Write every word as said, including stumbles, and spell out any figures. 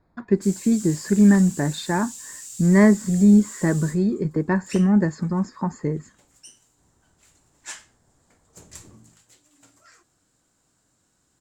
Petite-fille de Soliman Pacha, Nazli Sabri était partiellement d'ascendance française.